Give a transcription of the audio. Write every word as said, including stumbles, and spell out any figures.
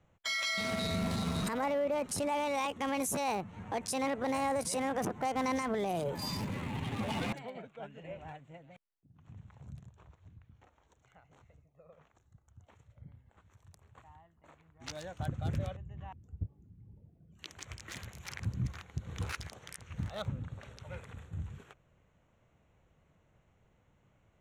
हमारी वीडियो अच्छी लगे लाइक कमेंट शेयर और चैनल पर नए हो तो चैनल को सब्सक्राइब करना ना भूले। काट काट आया